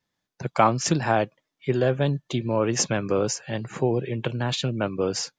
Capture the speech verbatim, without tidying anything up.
The council had eleven Timorese members and four international members.